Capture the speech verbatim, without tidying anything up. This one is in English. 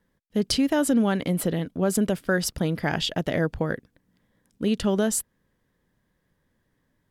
The two thousand one incident wasn't the first plane crash at the airport. Lee told us,